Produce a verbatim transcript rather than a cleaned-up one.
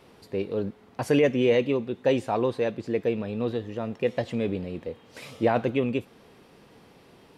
और असलियत ये है कि वो कई सालों से, पिछले कई महीनों से सुशांत के टच में भी नहीं थे। यहाँ तक कि उनकी